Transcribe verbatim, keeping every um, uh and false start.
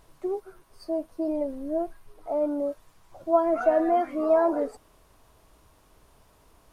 tout ce qu'il veut et ne croit jamais rien de